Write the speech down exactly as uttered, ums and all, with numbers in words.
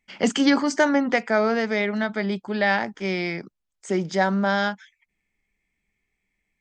Es que yo justamente acabo de ver una película que se llama